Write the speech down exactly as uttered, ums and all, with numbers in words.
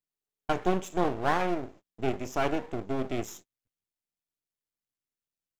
I don't know why they decided to do this.